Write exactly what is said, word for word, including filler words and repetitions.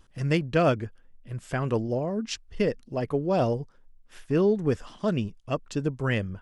and they dug and found a large pit like a well, filled with honey up to the brim.